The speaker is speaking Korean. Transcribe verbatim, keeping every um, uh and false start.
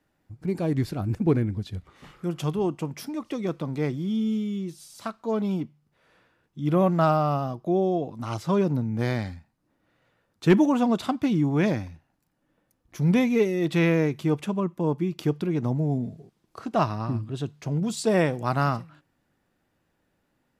그러니까 아예 뉴스를 안 내보내는 거죠. 저도 좀 충격적이었던 게 이 사건이 일어나고 나서였는데 재보궐선거 참패 이후에 중대재해기업처벌법이 기업들에게 너무 크다. 음. 그래서 종부세 완화